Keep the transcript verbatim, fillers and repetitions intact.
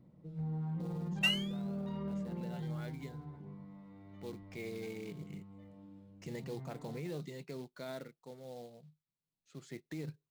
o usarla, hacerle daño a alguien porque tiene que buscar comida o tiene que buscar cómo subsistir.